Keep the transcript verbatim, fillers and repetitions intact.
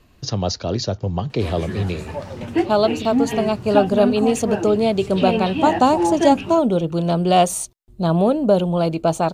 sama sekali saat memakai helm ini. Helm satu koma lima kilogram ini sebetulnya dikembangkan Patak sejak tahun dua ribu enam belas. Namun baru mulai dipasarkan